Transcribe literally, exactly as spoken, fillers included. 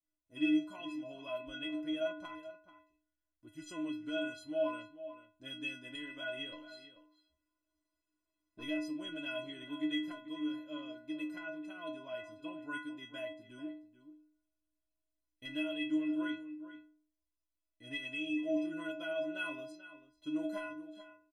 And it didn't cost them a whole lot of money. They can pay it out of pocket. But you're so much better and smarter than, than, than everybody else. They got some women out here that go get their go to uh, get their cosmetology license. Don't break up their back to do it. And now they doing great. And they, and they ain't owe three hundred thousand dollars to no college.